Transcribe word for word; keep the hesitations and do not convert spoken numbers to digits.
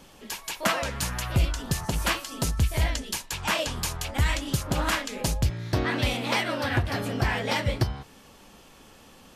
forty, fifty, sixty, seventy, eighty, ninety, one hundred. I'm in heaven when I come to my eleven.